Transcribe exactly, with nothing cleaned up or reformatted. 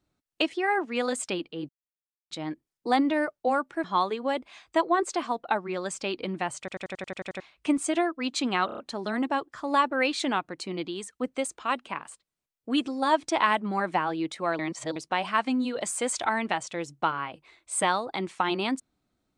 If you're a real estate agent, lender, or per Hollywood that wants to help a real estate investor, consider reaching out to learn about collaboration opportunities with this podcast. We'd love to add more value to our listeners by having you assist our investors buy, sell, and finance